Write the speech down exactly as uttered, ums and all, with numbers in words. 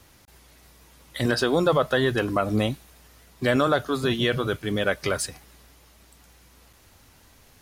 En la segunda batalla del Marne ganó la Cruz de Hierro de primera clase.